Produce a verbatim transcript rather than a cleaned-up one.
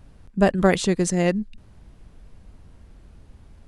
Button Bright shook his head.